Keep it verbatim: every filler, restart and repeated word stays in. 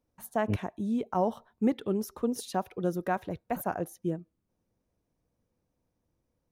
dass da K I auch mit uns Kunst schafft oder sogar vielleicht besser als wir.